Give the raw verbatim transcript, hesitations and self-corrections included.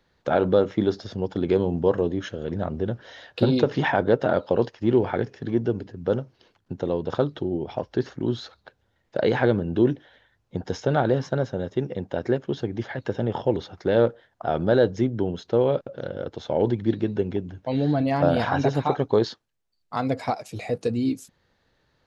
انت عارف بقى في الاستثمارات اللي جايه من بره دي وشغالين عندنا. فانت اكيد. في حاجات عقارات كتير وحاجات كتير جدا بتتبنى. انت لو دخلت وحطيت فلوسك في اي حاجه من دول، انت استنى عليها سنه سنتين، انت هتلاقي فلوسك دي في حته تانية خالص، هتلاقيها عماله تزيد بمستوى آه، تصاعدي كبير جدا جدا. عموما يعني عندك فحاسسها فكره حق، كويسه. عندك حق في الحتة دي.